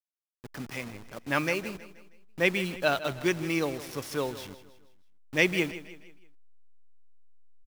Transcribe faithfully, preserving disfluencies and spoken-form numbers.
the companion cup. Now maybe, maybe uh, a good meal fulfills you. Maybe a,